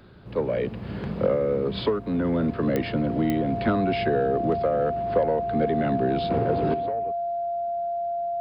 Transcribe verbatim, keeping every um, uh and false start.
To light uh, certain new information that we intend to share with our fellow committee members as a result.